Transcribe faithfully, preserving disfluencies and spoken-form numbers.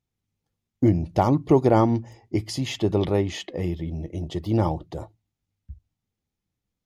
Ün tal program exista dal rest eir in Engiadin'Auta.